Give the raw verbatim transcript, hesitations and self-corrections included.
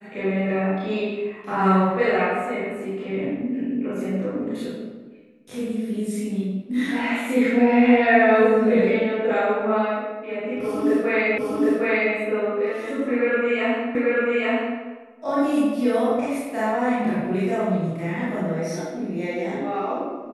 que venga aquí a hospedarse, así que mm, lo siento mucho. Qué difícil. Sí, fue un Ay, pequeño trauma. ¿Y a ti cómo te fue? ¿Cómo te fue en esto, en esos primeros días? Primeros días. oye, yo estaba en República Dominicana cuando eso, vivía allá. Wow.